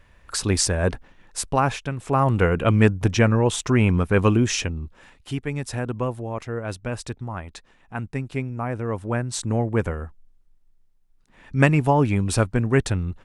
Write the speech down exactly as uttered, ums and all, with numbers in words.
Huxley said, splashed and floundered amid the general stream of evolution, keeping its head above water as best it might, and thinking neither of whence nor whither. Many volumes have been written